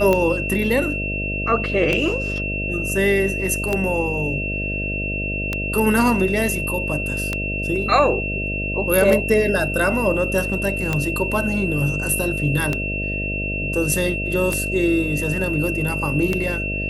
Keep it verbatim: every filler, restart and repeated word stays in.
thriller. Ok. Entonces es como, como una familia de psicópatas, ¿sí? Oh, ok. Obviamente la trama o no te das cuenta que son psicópatas y no hasta el final. Entonces ellos eh, se hacen amigos de una familia